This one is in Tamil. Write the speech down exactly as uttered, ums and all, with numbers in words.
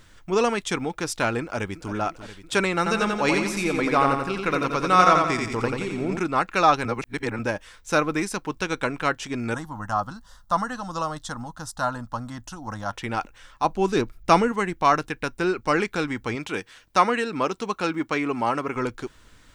முதலமைச்சர் மு க ஸ்டாலின் அறிவித்துள்ளார். சென்னை நந்தனம் ஒய் எம் சி ஏ மைதானத்தில் கடந்த பதினாறாம் தேதி தொடங்கி மூன்று நாட்களாக நடைபெற்ற சர்வதேச புத்தக கண்காட்சியின் நிறைவு விழாவில் தமிழக முதலமைச்சர் மு க ஸ்டாலின் பங்கேற்று உரையாற்றினார். அப்போது தமிழ் வழி பாடத்திட்டத்தில் பள்ளிக்கல்வி பயின்று தமிழில் மருத்துவக் கல்வி பயிலும் மாணவர்களுக்கு